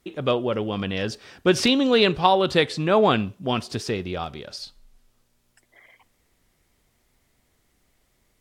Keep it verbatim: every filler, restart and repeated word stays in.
about what a woman is, but seemingly in politics, no one wants to say the obvious.